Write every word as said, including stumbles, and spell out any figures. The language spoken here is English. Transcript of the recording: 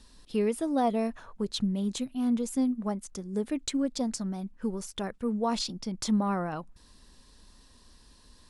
Here is a letter which Major Anderson wants delivered to a gentleman who will start for Washington tomorrow.